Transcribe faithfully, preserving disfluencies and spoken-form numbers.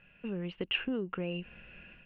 Where is the true grave?